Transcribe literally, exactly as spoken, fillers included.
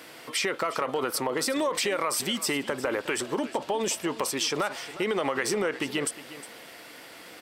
Вообще, как работать с магазином, ну, вообще развитие и так далее. То есть группа полностью посвящена именно магазину Epic Games.